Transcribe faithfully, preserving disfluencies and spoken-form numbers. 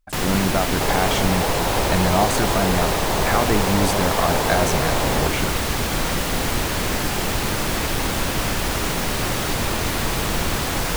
learning about their passion, and then also finding out how they use their art as an act of worship.